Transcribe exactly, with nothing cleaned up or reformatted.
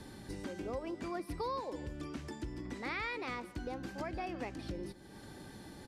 They're going to a school. A man asked them for directions.